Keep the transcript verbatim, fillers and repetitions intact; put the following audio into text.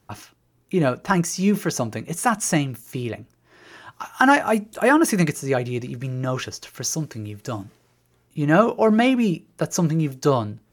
you know, thanks you for something. It's that same feeling. And I, I, I honestly think it's the idea that you've been noticed for something you've done, you know, or maybe that's something you've done